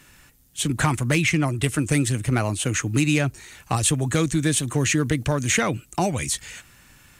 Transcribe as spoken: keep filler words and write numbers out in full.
some confirmation on different things that have come out on social media. Uh, so we'll go through this. Of course, you're a big part of the show, always.